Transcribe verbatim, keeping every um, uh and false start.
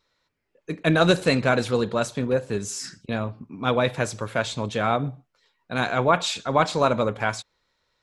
another thing God has really blessed me with is, you know, my wife has a professional job, and I, I watch I watch a lot of other pastors